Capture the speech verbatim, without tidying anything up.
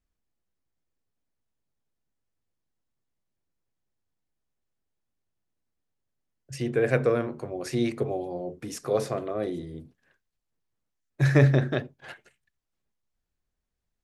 Sí, te deja todo en- como, sí, como viscoso, ¿no? Y